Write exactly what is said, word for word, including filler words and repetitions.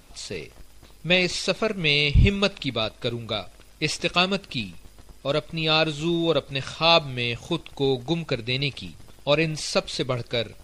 से। मैं इस सफर में हिम्मत की बात करूंगा, इस्तिकामत की और अपनी आरजू और अपने ख्वाब में खुद को गुम कर देने की, और इन सब से बढ़कर